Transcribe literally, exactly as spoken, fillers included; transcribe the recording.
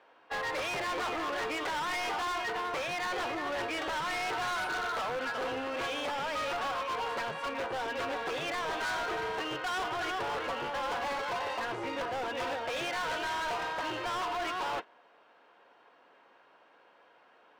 तेरा लहू रंगलाएगा, तेरा लहू रंगलाएगा, और दूरी आएगा झांसी मैदान में तेरा नाम जिंदा मुर्गा जिंदा है, झांसी मैदान में तेरा नाम जिंदा मुर्गा।